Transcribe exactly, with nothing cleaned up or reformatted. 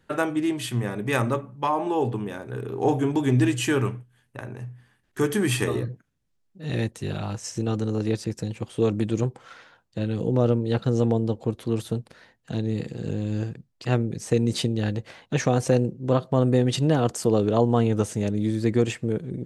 biriymişim yani. Bir anda bağımlı oldum yani. O gün bugündür içiyorum. Yani kötü bir şey ya. Evet ya, sizin adınıza gerçekten çok zor bir durum. Yani umarım yakın zamanda kurtulursun. Yani eee, hem senin için yani. Ya şu an sen bırakmanın benim için ne artısı olabilir? Almanya'dasın, yani yüz yüze görüşmüyor